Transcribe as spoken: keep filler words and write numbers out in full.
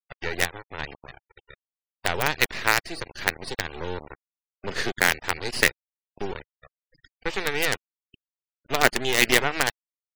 เยอะแยะมากมายอยู่แล้วแต่ว่าไอ้พาร์ทที่สำคัญไม่ใช่การเริ่มมันคือการทำให้เสร็จด้วยเพราะฉะนั้นเนี่ยเราอาจจะมีไอเดียมากมาย